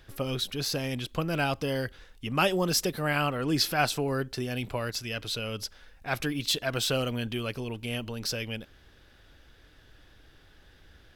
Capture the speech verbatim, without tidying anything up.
Folks, just saying, just putting that out there. You might want to stick around or at least fast forward to the ending parts of the episodes. After each episode, I'm going to do like a little gambling segment.